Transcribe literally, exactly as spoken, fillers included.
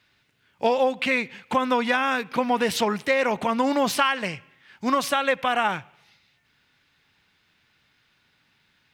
O, o que cuando ya como de soltero, cuando uno sale, uno sale para